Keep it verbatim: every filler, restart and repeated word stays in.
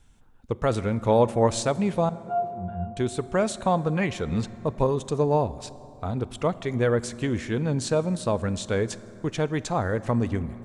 The President called for seventy-five to suppress combinations opposed to the laws and obstructing their execution in seven sovereign states which had retired from the Union.